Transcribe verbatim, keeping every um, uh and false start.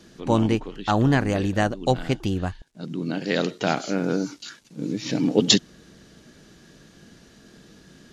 risponde a una realidad objetiva. Ad una realtà, eh, diciamo, oggettiva.